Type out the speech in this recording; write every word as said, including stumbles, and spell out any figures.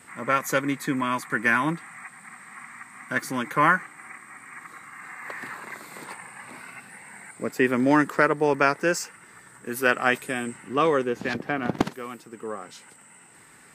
about seventy-two miles per gallon. Excellent car. What's even more incredible about this is that I can lower this antenna to go into the garage.